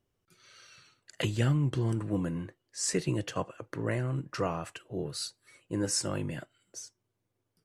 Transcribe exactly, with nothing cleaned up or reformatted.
A young blond woman sitting atop a brown draft horse in the snowy mountains.